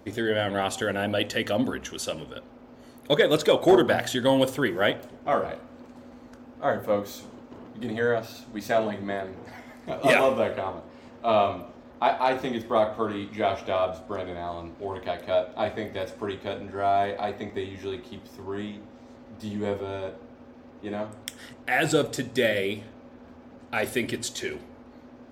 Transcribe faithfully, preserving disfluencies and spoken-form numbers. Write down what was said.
thirty-man roster, and I might take umbrage with some of it. Okay, let's go. Quarterbacks. You're going with three, right? All right. All right, folks. You can hear us. We sound like men. I yeah. love that comment. Um, I, I think it's Brock Purdy, Josh Dobbs, Brandon Allen, Mordecai Cut. I think that's pretty cut and dry. I think they usually keep three. Do you have a, you know? As of today, I think it's two.